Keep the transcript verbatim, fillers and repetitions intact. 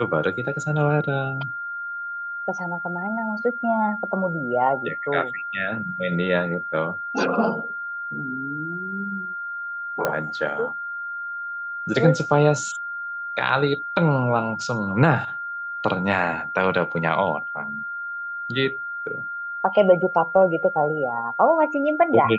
baru kita ke sana bareng. Ke sana kemana maksudnya? Ketemu dia gitu? Ya, ke kafenya, nemuin dia gitu. Hmm. Aja. Jadi kan supaya sekali peng langsung. Nah, ternyata udah punya orang. Gitu. Pakai baju couple gitu kali ya. Kamu masih nyimpen nggak?